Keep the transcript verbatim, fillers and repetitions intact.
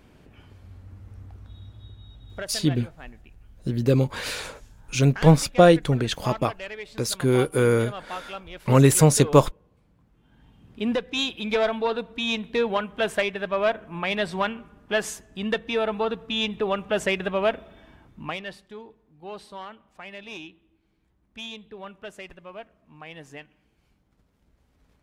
Tib, évidemment. Je ne pense pas y tomber, je crois pas. Parce que, euh, en laissant ces portes... இந்த p இங்க வரும்போது p into one plus i to the power minus one plus இந்த p வரும்போது p into one plus i to the power minus two goes on finally p into one plus i to the power minus n.